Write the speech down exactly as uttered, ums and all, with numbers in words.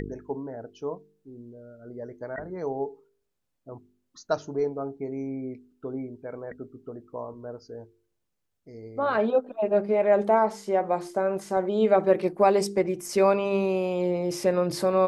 del commercio in, lì alle Canarie, o sta subendo anche lì tutto l'internet, tutto l'e-commerce? E... Ma io credo che in realtà sia abbastanza viva, perché qua le spedizioni, se non sono